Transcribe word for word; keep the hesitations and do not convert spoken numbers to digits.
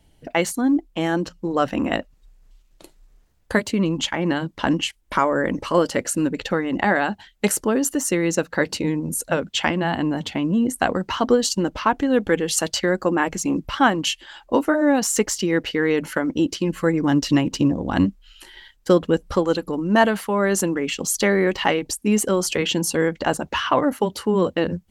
Iceland and loving it. Cartooning China, Punch, Power, and Politics in the Victorian Era explores the series of cartoons of China and the Chinese that were published in the popular British satirical magazine Punch over a sixty-year period from eighteen forty-one to nineteen oh one. Filled with political metaphors and racial stereotypes, these illustrations served as a powerful tool in